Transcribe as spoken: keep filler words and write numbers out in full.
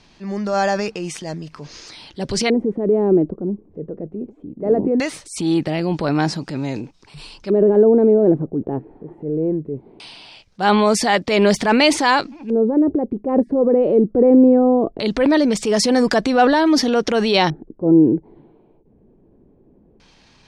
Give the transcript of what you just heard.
el mundo árabe e islámico. La poesía necesaria me toca a mí, te toca a ti. ¿Ya la tienes? Sí, traigo un poemazo que me, que me regaló un amigo de la facultad. Excelente. Vamos a de nuestra mesa, nos van a platicar sobre el premio, el premio a la investigación educativa. Hablábamos el otro día con...